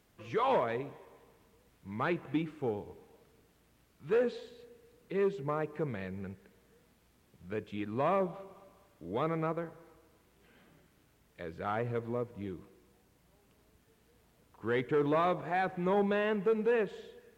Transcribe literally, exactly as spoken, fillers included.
joy might be full. This is my commandment, that ye love one another as I have loved you. Greater love hath no man than this,